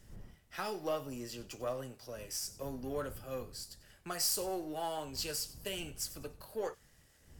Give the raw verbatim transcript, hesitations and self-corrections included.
How lovely is your dwelling place, O Lord of hosts! My soul longs, yes faints, for the court